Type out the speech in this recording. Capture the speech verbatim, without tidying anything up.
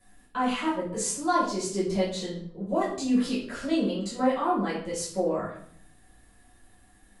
I haven't the slightest intention. What do you keep clinging to my arm like this for?